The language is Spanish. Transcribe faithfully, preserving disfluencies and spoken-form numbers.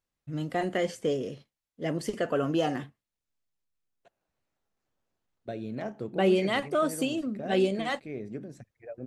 Me encanta este, la música colombiana. Vallenato, ¿cómo así? ¿Eso tiene Vallenato, género sí, musical? ¿Qué, vallenato. qué es? Yo pensaba que era